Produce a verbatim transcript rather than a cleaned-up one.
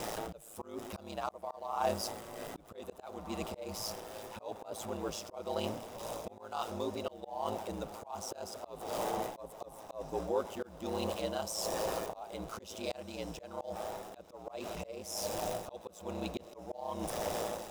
the fruit coming out of our lives. We pray that that would be the case. Help us when we're struggling, when we're not moving along in the process of, of, of, of the work you're doing in us, uh, in Christianity in general, at the right pace. Help us when we get the wrong